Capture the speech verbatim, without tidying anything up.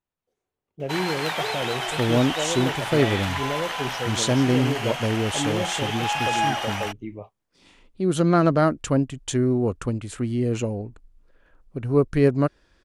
La línea no pasado, for once seemed to favour them, in sending what they were so assiduously seeking. He was a man about twenty-two or twenty-three years old, but who appeared much